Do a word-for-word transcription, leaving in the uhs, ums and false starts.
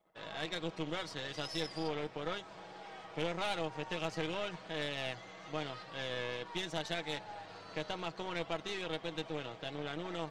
Eh, hay que acostumbrarse, es así el fútbol hoy por hoy. Pero es raro, festejas el gol, eh, bueno, eh, piensa ya que, que estás más cómodo en el partido y de repente bueno, te anulan uno.